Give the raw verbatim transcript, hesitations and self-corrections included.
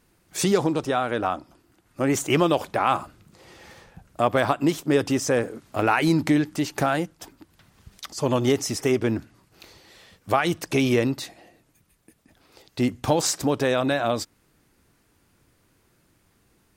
vierhundert Jahre lang und ist immer noch da. Aber er hat nicht mehr diese Alleingültigkeit, sondern jetzt ist eben weitgehend die Postmoderne, also